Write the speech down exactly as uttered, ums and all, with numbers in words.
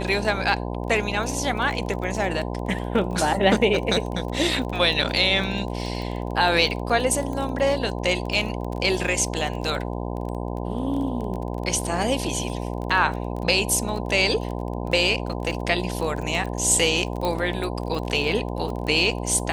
O sea, ah, terminamos esa llamada y te pones a verdad. Vale. Bueno, eh, a ver, ¿cuál es el nombre del hotel en El Resplandor? Está difícil. A. Bates Motel. B. Hotel California. C. Overlook Hotel. O D. Star